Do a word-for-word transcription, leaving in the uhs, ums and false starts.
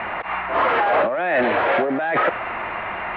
All right, we're back.